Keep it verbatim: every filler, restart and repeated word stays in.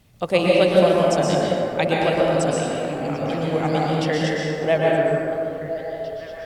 Okay, you play club on Sunday. I get play club on Sunday. I'm in, I'm in church, whatever.